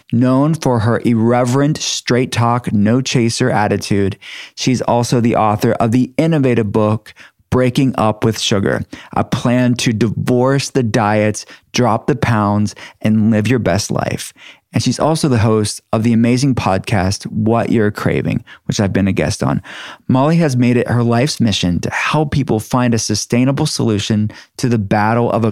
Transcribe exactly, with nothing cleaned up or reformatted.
Known for her irreverent, straight talk, no chaser attitude, she's also the author of the innovative book, Breaking Up with Sugar, a plan to divorce the diets, drop the pounds, and live your best life. And she's also the host of the amazing podcast, What You're Craving, which I've been a guest on. Molly has made it her life's mission to help people find a sustainable solution to the battle of